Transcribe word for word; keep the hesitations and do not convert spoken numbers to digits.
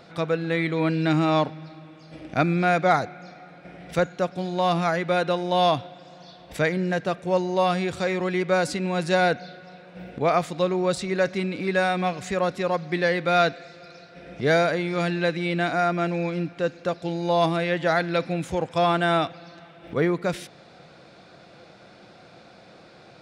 تعاقب الليل والنهار. أما بعد، فاتقوا الله عباد الله، فإن تقوى الله خير لباس وزاد، وأفضل وسيلة إلى مغفرة رب العباد. يا أيها الذين آمنوا إن تتقوا الله يجعل لكم فرقانا ويكفر